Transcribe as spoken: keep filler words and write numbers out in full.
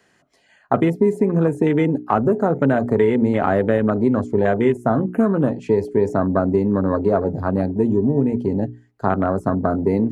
අපි S B S Sinhala සේවයෙන් අද කල්පනා කරේ මේ අයවැය මගින් ඕස්ට්‍රේලියාවේ සංක්‍රමණ ක්ෂේත්‍රය සම්බන්ධයෙන් මොන වගේ අවධානයක්ද යොමු වුණේ කියන කාරණාව සම්බන්ධයෙන්